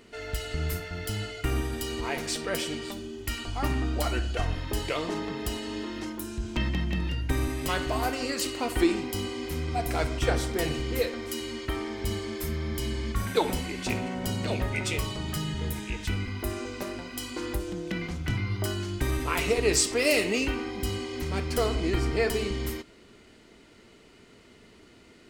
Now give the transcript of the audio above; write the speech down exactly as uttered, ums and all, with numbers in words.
My expressions are watered down, done. My body is puffy, like I've just been hit. Don't itch it, don't itch it, don't itch it. My head is spinning, my tongue is heavy.